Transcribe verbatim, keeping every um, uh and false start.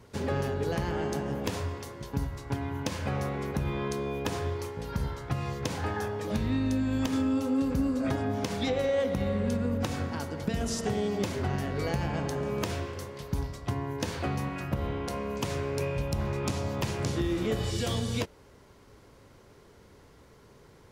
Thing in my life. You don't get